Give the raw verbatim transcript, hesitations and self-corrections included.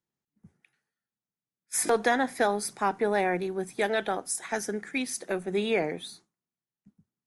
Sildenafil's popularity with young adults has increased over the years.